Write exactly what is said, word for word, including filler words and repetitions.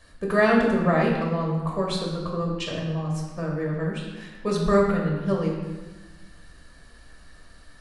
The ground to the right, along the course of the Kolochha and Moskva rivers, was broken and hilly.